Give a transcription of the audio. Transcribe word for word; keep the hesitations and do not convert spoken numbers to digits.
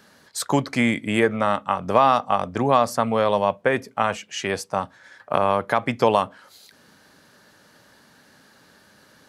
Skutky jeden a dva a druhá Samuelova päť až šiesta kapitola.